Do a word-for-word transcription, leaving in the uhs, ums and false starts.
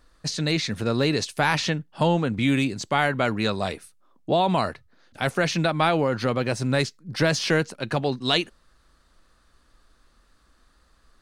destination for the latest fashion, home, and beauty inspired by real life. Walmart. I freshened up my wardrobe. I got some nice dress shirts, a couple light